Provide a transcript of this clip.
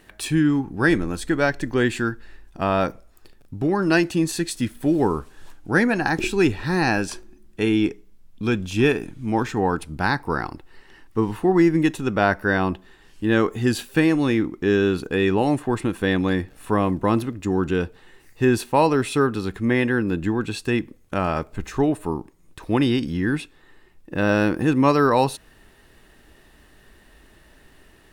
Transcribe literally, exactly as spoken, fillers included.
to Raymond. Let's go back to Glacier. Uh, born nineteen sixty-four, Raymond actually has a legit martial arts background. But before we even get to the background, you know, his family is a law enforcement family from Brunswick, Georgia. His father served as a commander in the Georgia State uh, Patrol for twenty-eight years. Uh, his mother also